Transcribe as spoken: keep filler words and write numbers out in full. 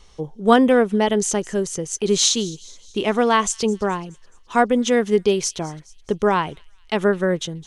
Wonder of metempsychosis, it is she, the everlasting bride, harbinger of the day star, the bride, ever virgin.